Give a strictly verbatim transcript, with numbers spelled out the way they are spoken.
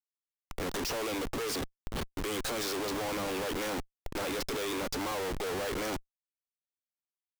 and controlling the present, being conscious of what's going on right now. Not yesterday, not tomorrow, but right now.